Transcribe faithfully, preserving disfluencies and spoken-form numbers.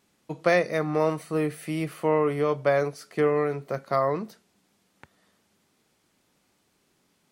To pay a monthly fee for your bank's current account.